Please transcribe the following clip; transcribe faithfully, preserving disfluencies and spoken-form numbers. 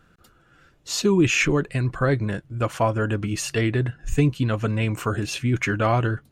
"Sue is short and pregnant," the father-to-be stated, thinking of a name for his future daughter.